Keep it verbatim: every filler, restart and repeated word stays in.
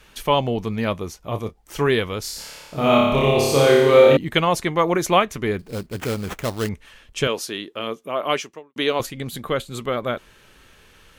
far more than the others, other three of us. Uh, but also, uh, you can ask him about what it's like to be a, a, a journalist covering Chelsea. Uh, I, I should probably be asking him some questions about that.